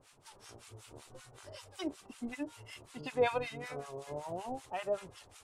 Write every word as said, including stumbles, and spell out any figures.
you should be able to use items